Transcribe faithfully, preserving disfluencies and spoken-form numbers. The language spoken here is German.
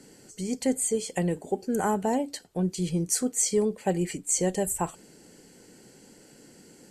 bietet sich eine Gruppenarbeit und die Hinzuziehung qualifizierter Fachleute.